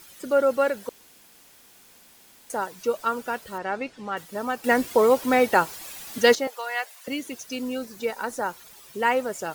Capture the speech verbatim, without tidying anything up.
बरोबर जो आमकां थारावीक माध्यमांतल्यान पळोवंक मेळटा जशें गोंयांत थ्री सिक्स्टी न्यूज जे आसा लायव्ह आसा